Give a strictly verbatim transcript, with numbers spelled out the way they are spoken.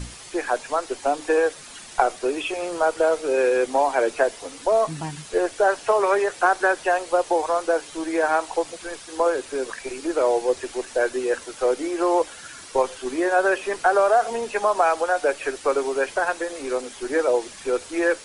حتما به سمت افزایش این مبلغ ما حرکت کنیم. ما بله. در سالهای قبل از جنگ و بحران در سوریه هم خب میتونستیم ما خیلی روابط گسترده اقتصادی رو با سوریه نداشتیم، علیرغم این که ما معمولا در چهل سال گذشته هم بین ایران و سوریه روابط سیاسی